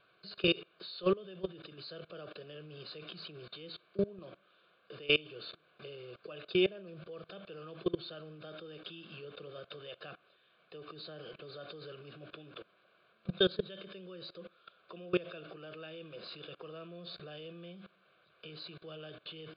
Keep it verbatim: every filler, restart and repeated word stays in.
es que solo debo de utilizar para obtener mis X y mis Y uno de ellos. Eh, cualquiera, no importa, pero no puedo usar un dato de aquí y otro dato de acá. Tengo que usar los datos del mismo punto. Entonces, ya que tengo esto, ¿cómo voy a calcular la M? Si recordamos, la M es igual a Y